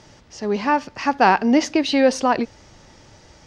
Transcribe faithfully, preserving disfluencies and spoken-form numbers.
So we have, have that, and this gives you a slightly